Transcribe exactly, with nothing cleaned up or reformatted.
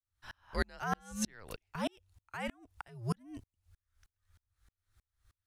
Or not um, necessarily? I, I don't, I wouldn't,